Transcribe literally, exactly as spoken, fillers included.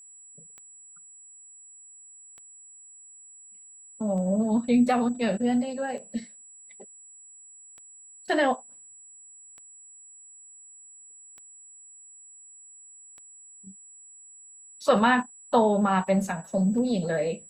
โอ้โฮยังจำวันเกิดเพื่อนได้ด้วยแสดงวส่วนมากโตมาเป็นสังคมผู้หญิงเลย